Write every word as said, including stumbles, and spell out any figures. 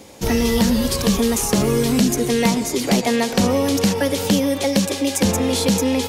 From a young age, taking my soul into the masses, writing my poems for the few that looked at me, took to me, shook to me.